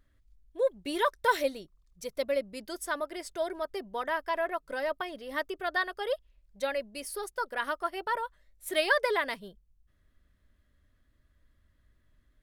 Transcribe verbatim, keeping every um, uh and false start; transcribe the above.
ମୁଁ ବିରକ୍ତ ହେଲି ଯେତେବେଳେ ବିଦ୍ୟୁତ୍ ସାମଗ୍ରୀ ଷ୍ଟୋର୍ ମୋତେ ବଡ଼ ଆକାରର କ୍ରୟ ପାଇଁ ରିହାତି ପ୍ରଦାନ କରି ଜଣେ ବିଶ୍ୱସ୍ତ ଗ୍ରାହକ ହେବାର ଶ୍ରେୟ ଦେଲା ନାହିଁ।